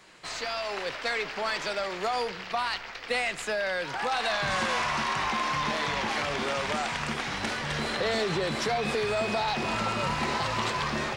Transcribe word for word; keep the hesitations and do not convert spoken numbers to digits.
Show with thirty points are the Robot Dancers Brothers. There you go, Robot. Here's your trophy, Robot.